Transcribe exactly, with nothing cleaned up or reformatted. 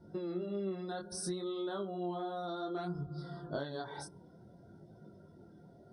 النفس اللوامة أيحسب